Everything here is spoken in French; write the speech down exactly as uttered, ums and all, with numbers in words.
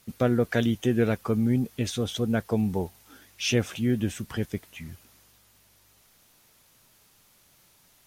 La principale localité de la commune est Sosso-Nakombo, chef-lieu de sous-préfecture.